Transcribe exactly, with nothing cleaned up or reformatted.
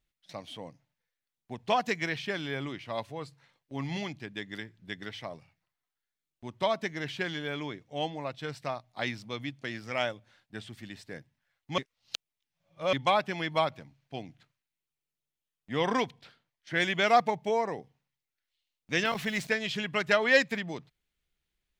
Samson. Cu toate greșelile lui, și a fost un munte de, gre- de greșeală, cu toate greșelile lui, omul acesta a izbăvit pe Israel de sub filisteni. Mă, îi batem, îi batem. Punct. I-a rupt și a eliberat poporul. Veneau filistenii și le plăteau ei tribut.